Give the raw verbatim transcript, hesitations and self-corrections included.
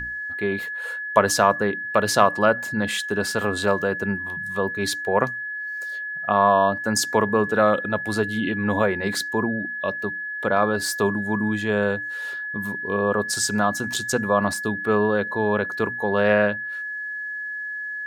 nějakých padesát let, než teda se rozjel tady ten velký spor. A ten spor byl teda na pozadí i mnoha jiných sporů, a to právě z toho důvodu, že v roce sedmnáct set třicet dva nastoupil jako rektor koleje